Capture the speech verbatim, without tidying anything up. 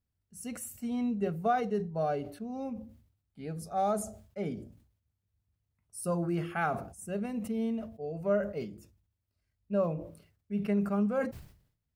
sixteen divided by two gives us eight. So we have seventeen over eight. Now we can convert